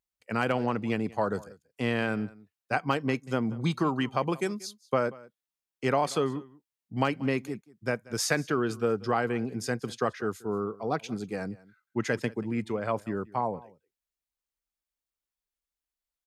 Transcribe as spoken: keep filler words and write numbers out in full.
and I don't want to be any part of it. And that might make them weaker Republicans, but it also might make it that the center is the driving incentive structure for elections again, which I think would lead to a healthier polity.